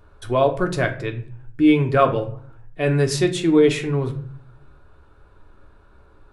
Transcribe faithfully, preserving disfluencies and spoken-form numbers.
was well protected, being double, and the situation was